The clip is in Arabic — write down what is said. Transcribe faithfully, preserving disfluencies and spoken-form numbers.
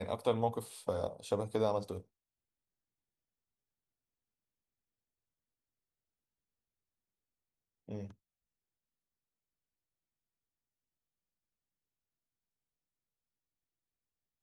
يعني اكتر موقف آه، شبه كده عملته ايه؟ مم.